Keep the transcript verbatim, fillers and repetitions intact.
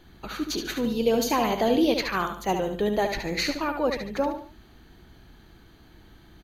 少数几处遗留下来的猎场在伦敦的城市化过程中